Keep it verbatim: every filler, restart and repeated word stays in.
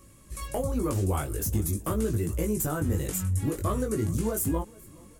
Only Rebel Wireless gives you unlimited anytime minutes with unlimited U S long.